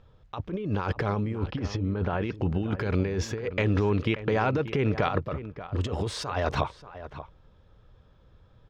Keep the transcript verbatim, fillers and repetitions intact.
अपनी नाकामियों की जिम्मेदारी कबूल करने से एनरॉन की क़यादत के इनकार पर मुझे गुस्सा आया था।